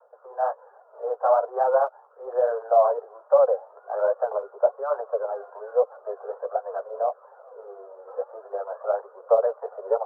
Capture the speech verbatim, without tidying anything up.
una de esta barriada y de los agricultores. Agradecer a la Diputación y que nos ha incluido dentro de este plan de camino y decirle a nuestros agricultores que seguiremos